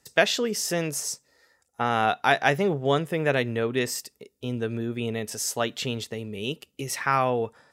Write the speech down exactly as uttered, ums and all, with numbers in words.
especially since uh, I, I think one thing that I noticed in the movie, and it's a slight change they make, is how